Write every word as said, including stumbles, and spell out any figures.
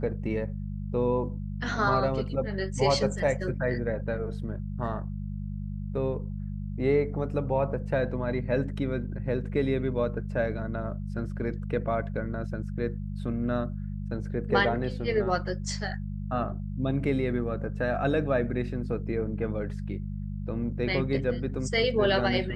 करती है, तो हाँ, हमारा क्योंकि मतलब बहुत प्रोनाउंसिएशन अच्छा ऐसे होते एक्सरसाइज हैं। रहता है उसमें। हाँ, तो ये एक मतलब बहुत अच्छा है तुम्हारी हेल्थ की, हेल्थ के लिए भी बहुत अच्छा है गाना, संस्कृत के पाठ करना, संस्कृत सुनना, संस्कृत के मन गाने के लिए भी सुनना। बहुत अच्छा है। हाँ, मन के लिए भी बहुत अच्छा है, अलग वाइब्रेशंस होती है उनके वर्ड्स की। तुम देखोगे जब भी तुम सही संस्कृत बोला गाने भाई। सुन